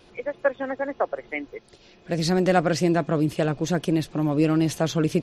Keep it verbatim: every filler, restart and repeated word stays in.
esas personas han estado presentes. Precisamente la presidenta provincial acusa a quienes promovieron esta solicitud